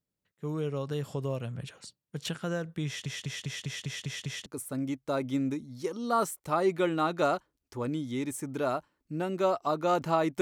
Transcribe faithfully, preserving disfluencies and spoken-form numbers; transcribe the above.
که او اراده خدا را مجاز و چقدر بیش ಟಿಶ್ ಟಿಶ್ ಟಿಶ್ ಟಿಶ್ ಟಿಶ್ ಟಿಶ್ ಟಿಶ್ ಸಂಗೀತಾಗಿಂದ್ ಎಲ್ಲಾ ಸ್ಥಾಯಿಗಳ್ನಾಗ ಧ್ವನಿ ಏರಿಸಿದ್ರ ನಂಗ ಅಗಾಧ ಆಯ್ತ್.